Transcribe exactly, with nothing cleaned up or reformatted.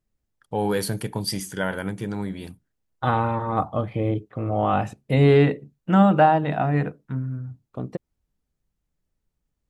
¿O eso en qué consiste? La verdad no entiendo muy bien. Ah, ok, ¿cómo vas? Eh, no, dale, a ver, mm,